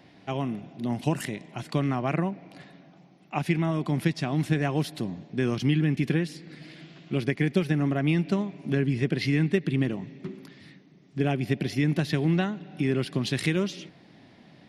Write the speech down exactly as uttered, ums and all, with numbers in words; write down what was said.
Aragón, don Jorge Azcón Navarro, ha firmado con fecha once de agosto de dos mil veintitrés los decretos de nombramiento del vicepresidente primero, de la vicepresidenta segunda y de los consejeros